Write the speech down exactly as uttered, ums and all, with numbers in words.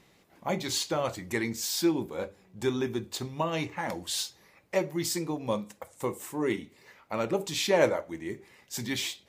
I just started getting silver delivered to my house every single month for free. And I'd love to share that with you. So just